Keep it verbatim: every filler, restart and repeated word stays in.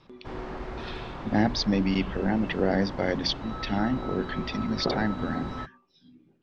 Maps may be parameterized by a discrete time or a continuous time parameter.